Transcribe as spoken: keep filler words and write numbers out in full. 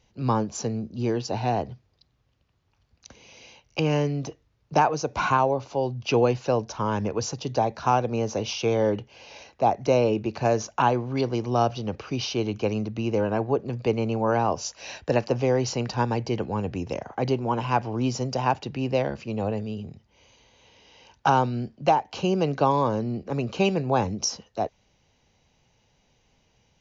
months and years ahead. And that was a powerful, joy-filled time. It was such a dichotomy, as I shared that day, because I really loved and appreciated getting to be there, and I wouldn't have been anywhere else. But at the very same time, I didn't want to be there. I didn't want to have reason to have to be there, if you know what I mean. Um, that came and gone. I mean, came and went. That